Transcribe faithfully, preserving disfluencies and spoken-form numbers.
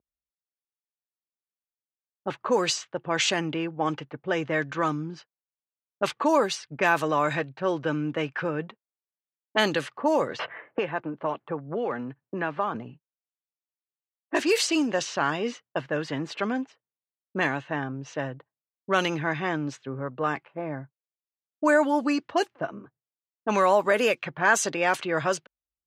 Of course the Parshendi wanted to play their drums. Of course Gavilar had told them they could. And of course he hadn't thought to warn Navani. "Have you seen the size of those instruments?" Maratham said, running her hands through her black hair. "Where will we put them? And we're already at capacity after your husband